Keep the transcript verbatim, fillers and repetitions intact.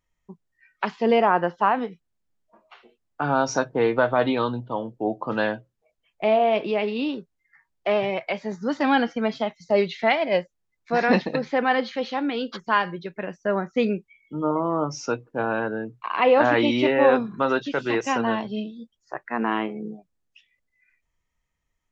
acelerada, sabe? Ah, saquei. Vai variando então um pouco, né? É, e aí, é, essas duas semanas que minha chefe saiu de férias foram, tipo, semana de fechamento, sabe? De operação, assim. Nossa, cara. Aí eu fiquei, Aí tipo, é uma dor de que cabeça, né? sacanagem, que sacanagem.